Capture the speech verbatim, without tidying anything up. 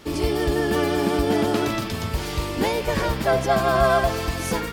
make a heart go dull.